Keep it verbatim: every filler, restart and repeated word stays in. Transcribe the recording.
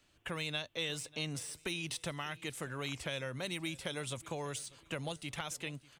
Karina, is in speed to market for the retailer. Many retailers, of course, they're multitasking